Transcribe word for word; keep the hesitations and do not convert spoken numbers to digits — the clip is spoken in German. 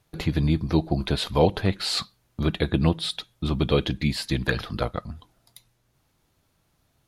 Negative Nebenwirkung des Vortex: Wird er genutzt, so bedeutet dies den Weltuntergang.